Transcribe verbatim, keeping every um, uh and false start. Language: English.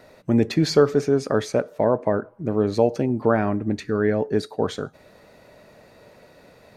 When the two surfaces are set far apart, the resulting ground material is coarser.